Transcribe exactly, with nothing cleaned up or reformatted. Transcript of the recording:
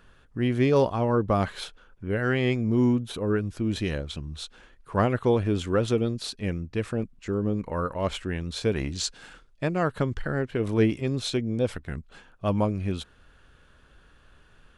Reveal Auerbach's varying moods or enthusiasms. Chronicle his residence in different German or Austrian cities, and are comparatively insignificant among his